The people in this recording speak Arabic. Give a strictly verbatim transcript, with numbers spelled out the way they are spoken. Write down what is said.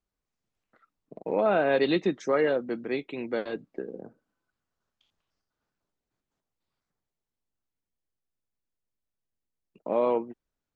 هو ريليتد شوية ببريكنج باد. اه